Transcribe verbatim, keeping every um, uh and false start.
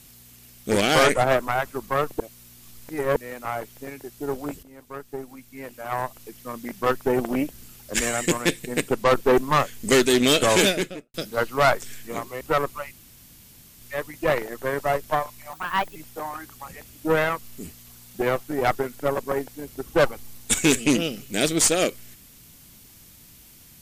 Well, all right. I had my actual birthday. Yeah, and I extended it to the weekend, birthday weekend. Now it's going to be birthday week, and then I'm going to extend it to birthday month. Birthday month? So, that's right. You know what I mean? Celebrate every day. If everybody follow me on my I G stories, on my Instagram, they'll see I've been celebrating since the seventh. That's what's up.